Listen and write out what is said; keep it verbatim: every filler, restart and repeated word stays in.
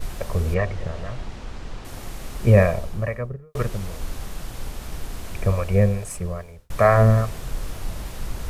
kuliah di sana. Ya, mereka berdua bertemu. Kemudian si wanita